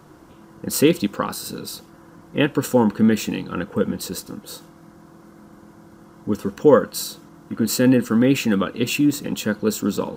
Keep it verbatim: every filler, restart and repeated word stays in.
and safety processes, and perform commissioning on equipment systems. With reports, you can send information about issues and checklist results.